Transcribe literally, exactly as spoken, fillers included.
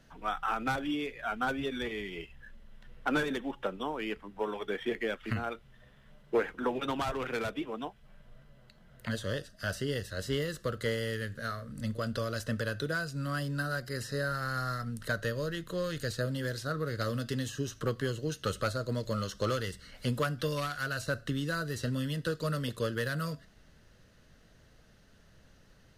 a, a nadie a nadie le a nadie le gustan, ¿no? Y por lo que te decía que al final pues lo bueno o malo es relativo, ¿no? Eso es, así es, así es, porque en cuanto a las temperaturas no hay nada que sea categórico y que sea universal, porque cada uno tiene sus propios gustos, pasa como con los colores. En cuanto a, a las actividades, el movimiento económico, el verano